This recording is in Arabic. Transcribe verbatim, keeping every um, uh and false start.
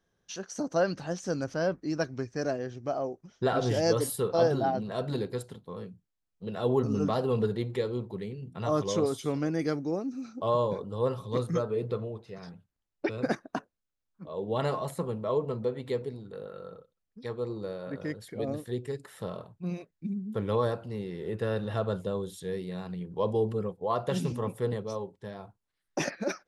اكسترا تايم تحس ان فاهم ايدك بترعش بقى لا ومش مش قادر بس تطيق قبل، من القعده. قبل الاكسترا تايم، من اول، من بعد ما مدريد جاب الجولين انا اه تشو خلاص. تشوميني جاب جون. اه اللي هو انا خلاص بقى بقيت بموت يعني، فاهم. وانا اصلا من اول ما مبابي جاب ال جاب ال بكيك اسمه ايه ده، اه. الفري كيك. ف فاللي هو يا ابني ايه ده الهبل ده، وازاي يعني، وابو اوبر، وقعدت اشتم في رافينيا بقى وبتاع.